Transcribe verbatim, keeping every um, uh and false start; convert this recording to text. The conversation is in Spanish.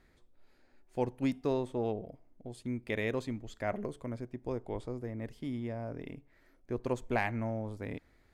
fortuitos o, o sin querer o sin buscarlos con ese tipo de cosas de energía, de, de otros planos, de